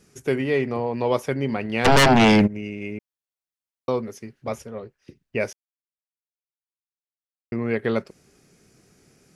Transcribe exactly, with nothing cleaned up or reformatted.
este día y no, no va a ser ni mañana ni, ni donde sí, va a ser hoy. Y así. Un día que la